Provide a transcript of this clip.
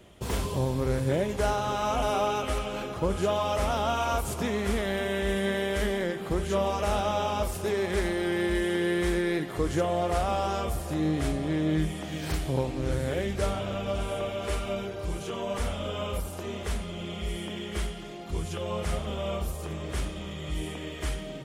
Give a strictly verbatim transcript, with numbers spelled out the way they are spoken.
عمر حیدر کجا رفتی کجا رفتی کجا رفتی عمر حیدر کجا رفتی کجا رفتی